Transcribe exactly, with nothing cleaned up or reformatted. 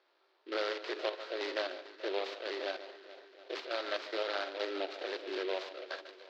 برای کتاب خریدن، لباس خریدن، گفتم مسیحا رنگ‌های مختلف لباس دارن.